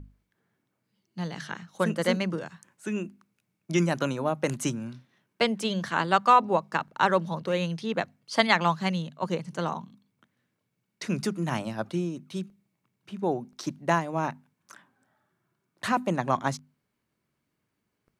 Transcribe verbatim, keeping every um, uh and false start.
นั่นแหละค่ะคนจะได้ไม่เบื่อซึ่งยืนยันตรงนี้ว่าเป็นจริงเป็นจริงค่ะแล้วก็บวกกับอารมณ์ของตัวเองที่แบบฉันอยากลองแค่นี้โอเคฉันจะลองถึงจุดไหนครับที่ที่พี่โบคิดได้ว่าถ้าเป็นนักร้องอาชีพ